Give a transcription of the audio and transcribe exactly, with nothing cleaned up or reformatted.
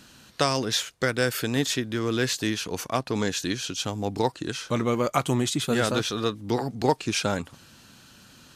Taal is per definitie dualistisch of atomistisch. Het zijn allemaal brokjes. Maar atomistisch, wat is dat? Ja, dus dat bro- brokjes zijn.